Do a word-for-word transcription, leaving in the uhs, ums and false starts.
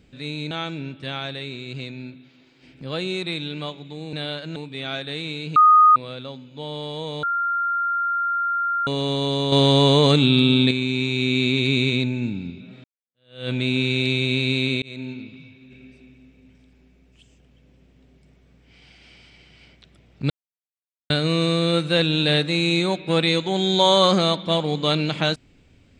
الذين أنعمت عليهم غير المغضوب عليهم ولا الضالين آمين. من ذا الذي يقرض الله قرضا حسنا